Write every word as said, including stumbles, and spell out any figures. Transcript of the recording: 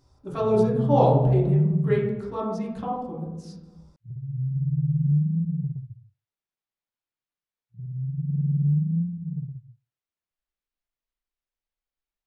The fellows in hall paid him great clumsy compliments.